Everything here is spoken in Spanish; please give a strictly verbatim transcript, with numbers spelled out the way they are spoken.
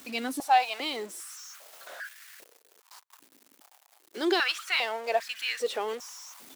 que no se sabe quién es. ¿Nunca viste un graffiti de ese chabón?